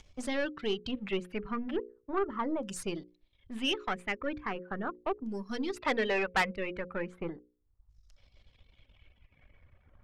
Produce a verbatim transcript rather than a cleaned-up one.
মেনেজাৰৰ ক্ৰিয়েটিভ দৃষ্টিভংগী মোৰ ভাল লাগিছিল, যিয়ে সঁচাকৈ ঠাইখনক এক মোহনীয় স্থানলৈ ৰূপান্তৰিত কৰিছিল।